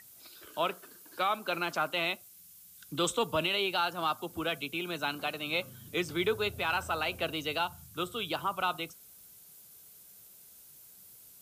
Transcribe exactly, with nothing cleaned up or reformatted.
और काम करना चाहते हैं। दोस्तों बने रहिएगा, आज हम आपको पूरा डिटेल में जानकारी देंगे। इस वीडियो को एक प्यारा सा लाइक कर दीजिएगा। दोस्तों यहाँ पर आप देख